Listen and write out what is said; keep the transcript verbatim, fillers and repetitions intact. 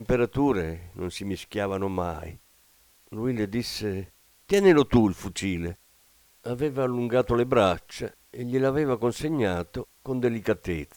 temperature non si mischiavano mai. Lui le disse: «Tienilo tu il fucile». Aveva allungato le braccia e gliel'aveva consegnato con delicatezza.